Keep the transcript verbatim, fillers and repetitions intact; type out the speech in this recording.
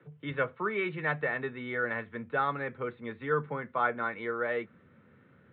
He's a free agent at the end of the year and has been dominant, posting a zero point five nine E R A.